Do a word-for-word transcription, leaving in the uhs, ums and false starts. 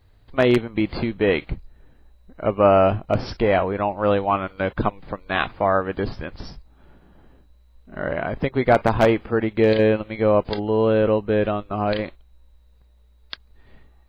This may even be too big of a, a scale. We don't really want them to come from that far of a distance. Alright, I think we got the height pretty good. Let me go up a little bit on the height.